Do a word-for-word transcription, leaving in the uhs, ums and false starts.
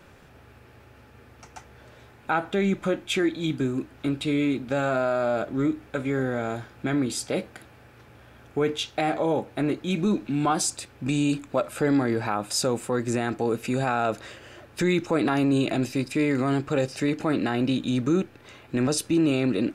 After you put your e-boot into the root of your uh, memory stick, which, uh, oh, and the e-boot must be what firmware you have. So for example, if you have three point ninety M three three, you're going to put a three point ninety e-boot, and it must be named an